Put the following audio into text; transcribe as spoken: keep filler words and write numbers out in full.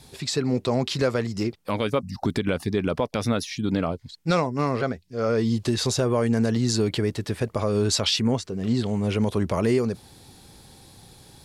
fixer le montant, qui l'a validé. Et encore une fois, du côté de la Fédé de la Porte, personne n'a su donner la réponse. Non, non, non, jamais. Euh, il était censé avoir une analyse qui avait été faite par euh, Serge Simon. Cette analyse, on n'a jamais entendu parler. On est